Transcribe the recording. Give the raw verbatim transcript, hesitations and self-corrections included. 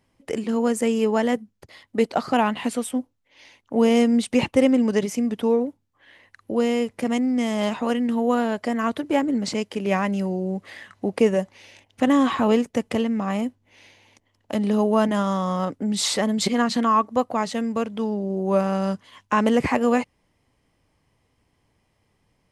اللي هو زي ولد بيتأخر عن حصصه ومش بيحترم المدرسين بتوعه. وكمان آه، حوار ان هو كان على طول بيعمل مشاكل يعني و... وكده. فانا حاولت اتكلم معاه اللي هو انا مش انا مش هنا عشان اعاقبك وعشان برضو آه، اعمل لك حاجة وحشة.